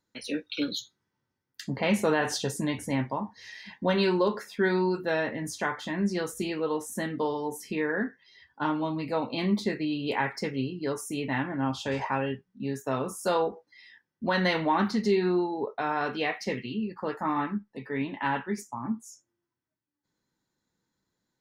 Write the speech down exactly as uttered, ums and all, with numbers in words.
your children. Okay, so that's just an example. When you look through the instructions, you'll see little symbols here. Um, when we go into the activity, you'll see them, and I'll show you how to use those. So when they want to do uh, the activity, you click on the green Add Response.